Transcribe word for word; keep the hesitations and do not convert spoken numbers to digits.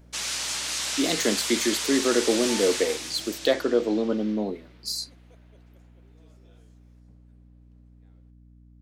The entrance features three vertical window bays with decorative aluminum mullions.